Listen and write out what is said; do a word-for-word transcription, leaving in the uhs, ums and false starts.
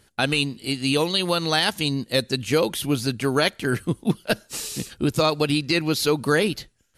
I mean, the only one laughing at the jokes was the director who, who thought what he did was so great.